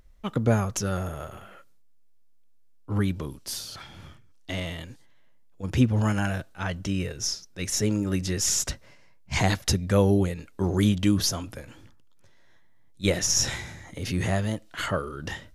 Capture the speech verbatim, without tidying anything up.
talk about uh, reboots, and when people run out of ideas, they seemingly just have to go and redo something. Yes, if you haven't heard,